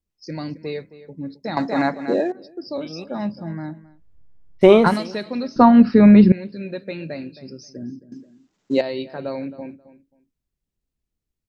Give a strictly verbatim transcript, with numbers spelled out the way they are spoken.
se manter por muito tempo, né? Porque as pessoas cansam, né? Sim, a não sim. ser quando são filmes muito independentes, assim. E aí cada um...